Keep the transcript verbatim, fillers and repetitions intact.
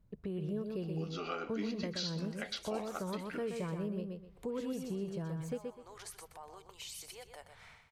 पीढ़ियों के लिए उन्हें बचाने और सौंप कर जाने में पूरी जी जान से